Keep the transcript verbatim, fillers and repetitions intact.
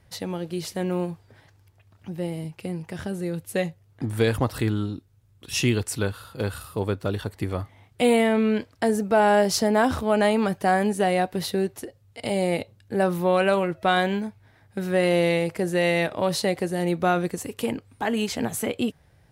שמרגיש לנו, וכן, ככה זה יוצא. ואיך מתחיל שיר אצלך? איך עובד תהליך הכתיבה? אז בשנה האחרונה עם מתן זה היה פשוט לבוא לאולפן, וכזה, או שכזה אני באה וכזה, כן, בא לי שנעשה איקס.